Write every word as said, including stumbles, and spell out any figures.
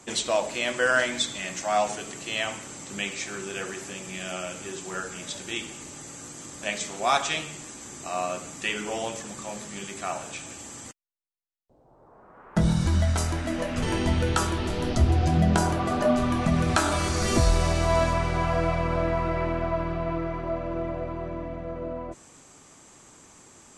Install cam bearings and trial fit the cam to make sure that everything uh, is where it needs to be. Thanks for watching. Uh, David Rowland from Macomb Community College.